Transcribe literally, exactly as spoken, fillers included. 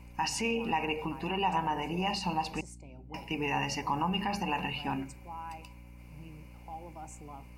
Así, la agricultura y la ganadería son las principales actividades económicas de la región.